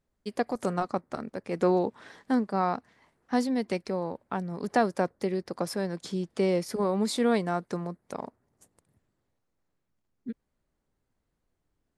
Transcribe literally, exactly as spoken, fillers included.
聞いたことなかったんだけど、なんか、初めて今日、あの、歌歌ってるとかそういうの聞いて、すごい面白いなと思った。